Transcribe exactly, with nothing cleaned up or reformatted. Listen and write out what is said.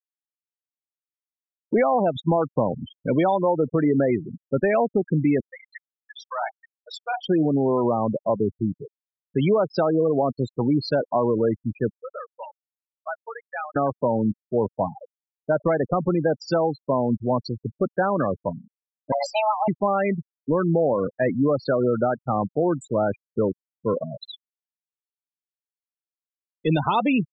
We all have smartphones, and we all know they're pretty amazing, but they also can be amazingly distracting, especially when we're around other people. The U S Cellular wants us to reset our relationship with our phones by putting down our phones for five. That's right, a company that sells phones wants us to put down our phones. And see what we find? Learn more at uscellular.com forward slash built for us. In the hobby,